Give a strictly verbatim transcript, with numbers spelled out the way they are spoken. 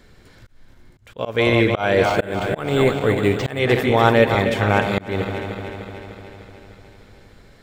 twelve eighty by seven twenty, or you can do ten eighty if you want it, and turn on ambient.